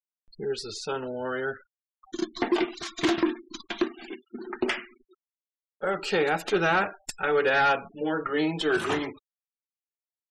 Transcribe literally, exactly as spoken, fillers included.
Here's the Sun Warrior. Okay, after that, I would add more greens or a green